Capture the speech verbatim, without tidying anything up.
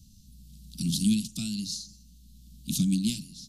a los señores padres y familiares.